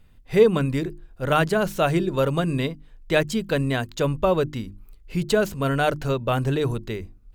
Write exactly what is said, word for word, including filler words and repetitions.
हे मंदिर राजा साहिल वर्मनने त्याची कन्या चंपावती हिच्या स्मरणार्थ बांधले होते.